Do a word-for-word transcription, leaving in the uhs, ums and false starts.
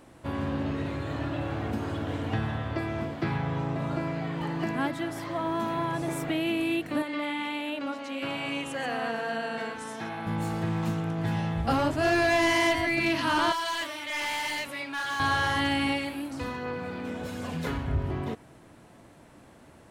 I just want to speak the name of Jesus over every heart and every mind.